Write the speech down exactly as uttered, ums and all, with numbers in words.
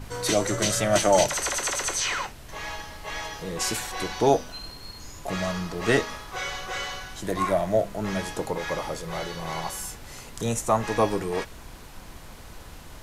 違う曲にしてみましょう。えー、シフトとコマンドで左側も同じところから始まります。インスタントダブルを